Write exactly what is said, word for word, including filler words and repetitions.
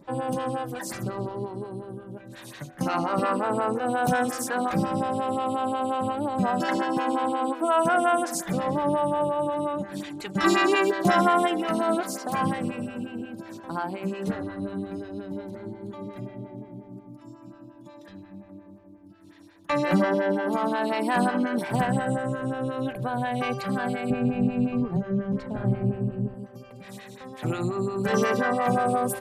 to be by your side, I Though I am held by time and tide, through it all